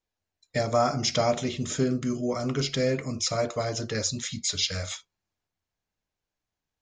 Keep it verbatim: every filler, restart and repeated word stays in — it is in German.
Er war im Staatlichen Filmbüro angestellt und zeitweise dessen Vizechef.